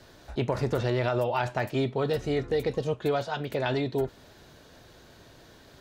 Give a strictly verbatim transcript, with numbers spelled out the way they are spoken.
Y por cierto, si has llegado hasta aquí, puedes decirte que te suscribas a mi canal de YouTube.